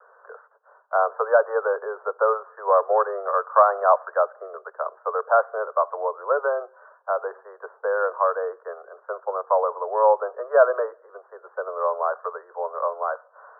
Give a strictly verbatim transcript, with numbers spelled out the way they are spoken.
Um, so the idea that is that those who are mourning are crying out for God's kingdom to come. So they're passionate about the world we live in. Uh, they see despair and heartache and, and sinfulness all over the world. And, and yeah, they may even see the sin in their own life or the evil in their own life.